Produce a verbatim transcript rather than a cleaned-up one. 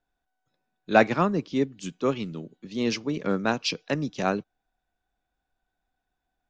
La grande équipe du Torino vient jouer un match amical